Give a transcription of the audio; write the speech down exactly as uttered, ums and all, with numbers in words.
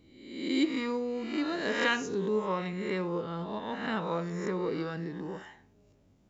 if you given a chance to do volunteer work ah what kind of volunteer work you want to do